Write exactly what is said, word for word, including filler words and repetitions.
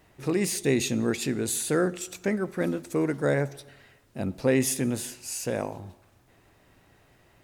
police station where she was searched, fingerprinted, photographed, and placed in a cell.